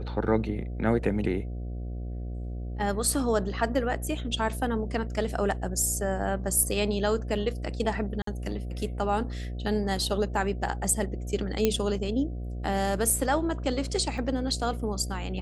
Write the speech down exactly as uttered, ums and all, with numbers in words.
تتخرجي ناوي تعملي ايه؟ آه، بص هو لحد دلوقتي احنا مش عارفه انا ممكن اتكلف او لا، بس آه، بس يعني لو اتكلفت اكيد احب ان انا اتكلف اكيد طبعا، عشان الشغل بتاعي بيبقى اسهل بكتير من اي شغل تاني. آه، بس لو ما اتكلفتش احب ان انا اشتغل في مصنع يعني.